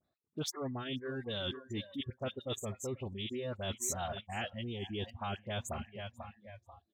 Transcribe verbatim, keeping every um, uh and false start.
Just a reminder to, to keep in touch with us on social media. That's uh, at Any Ideas Podcast on